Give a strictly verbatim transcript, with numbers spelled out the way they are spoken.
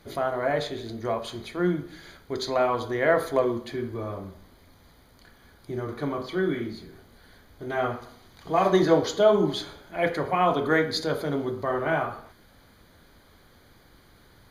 finer ashes and drops them through, which allows the airflow to, um, you know, to come up through easier. And now, a lot of these old stoves, after a while, the grate and stuff in them would burn out.